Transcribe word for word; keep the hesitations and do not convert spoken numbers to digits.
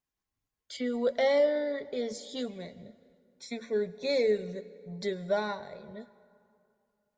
To err is human, to forgive divine.